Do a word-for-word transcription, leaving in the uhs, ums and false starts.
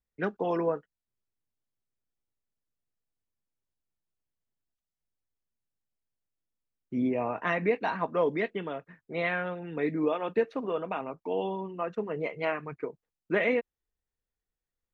Lớp cô luôn. Thì ờ, ai biết, đã học đâu biết, nhưng mà nghe mấy đứa nó tiếp xúc rồi nó bảo là cô nói chung là nhẹ nhàng mà kiểu dễ